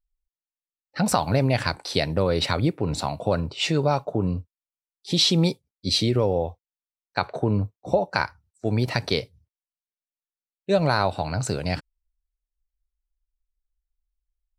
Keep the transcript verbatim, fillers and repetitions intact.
ทั้งสองเล่มเนี่ยครับเขียนโดยชาวญี่ปุ่นสองคนที่ชื่อว่าคุณคิชิมิอิชิโร่กับคุณโคกะฟูมิทาเกะเรื่องราวของหนังสือเนี่ย